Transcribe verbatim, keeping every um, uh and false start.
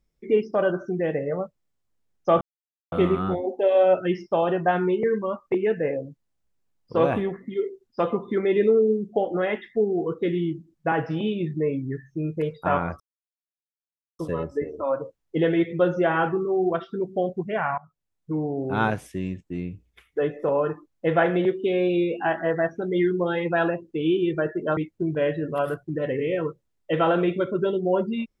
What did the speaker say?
tem a história da Cinderela, só que ele Ah, conta a história da meia-irmã feia dela. Só que ué. o filme, só que o filme ele não, con- não é tipo aquele da Disney, assim, que a gente tá Ah, sei, acostumado da sei. história. Ele é meio que baseado no, acho que no conto real do, Ah, sim, sim. da história. É, vai meio que a- é, vai essa meia-irmã, aí vai ela é feia, vai ter ela meio que com inveja lá da Cinderela. Aí vai ela meio que vai fazendo um monte